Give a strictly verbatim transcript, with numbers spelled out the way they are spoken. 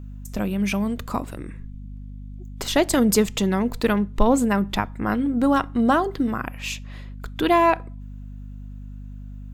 strojem żołądkowym. Trzecią dziewczyną, którą poznał Chapman, była Maud Marsh, która